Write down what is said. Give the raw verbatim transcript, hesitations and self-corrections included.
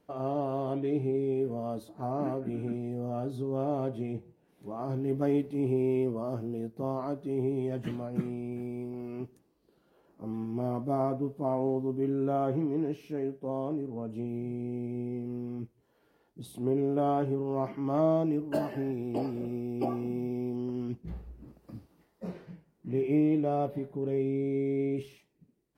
آلہ واصحابہ وازواجہ واہل بیتہ واہل طاعتہ اجمعین اما بعد فاعوذ باللہ من الشیطان الرجیم بسم اللہ الرحمن الرحیم لإيلاف قريش